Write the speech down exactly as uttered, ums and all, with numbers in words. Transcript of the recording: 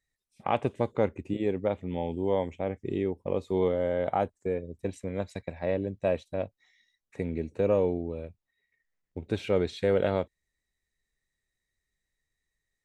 قعدت تفكر كتير بقى في الموضوع ومش عارف ايه وخلاص، وقعدت ترسم لنفسك الحياة اللي انت عشتها في انجلترا و... وبتشرب الشاي والقهوة.